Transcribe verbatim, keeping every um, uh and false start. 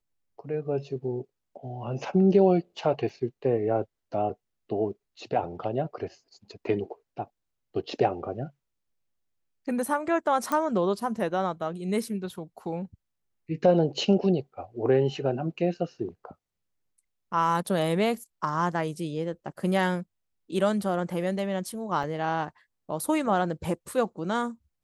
그래가지고, 어, 한 삼 개월 차 됐을 때, 야, 나, 너 집에 안 가냐? 그랬어. 진짜 대놓고 딱. 너 집에 안 가냐? 근데 삼 개월 동안 참은 너도 참 대단하다. 인내심도 좋고. 일단은 친구니까. 오랜 시간 함께 했었으니까. 아, 좀 애매, 아, 나 이제 이해됐다. 그냥 이런저런 대면대면한 친구가 아니라, 어, 소위 말하는 베프였구나.